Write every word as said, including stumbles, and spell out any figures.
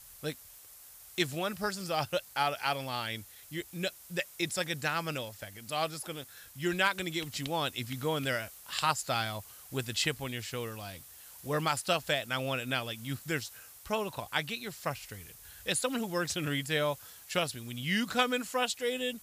Like, if one person's out out out of line, you no, it's like a domino effect. It's all just gonna. You're not gonna get what you want if you go in there hostile with a chip on your shoulder, like, where my stuff at and I want it now. Like, you, there's protocol. I get you're frustrated. As someone who works in retail, trust me, when you come in frustrated,